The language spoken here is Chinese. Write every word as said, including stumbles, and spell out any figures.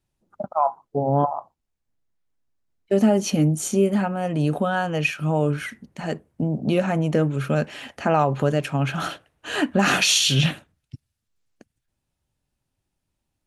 我就他的前妻，他们离婚案的时候，是他嗯约翰尼德普说他老婆在床上拉屎。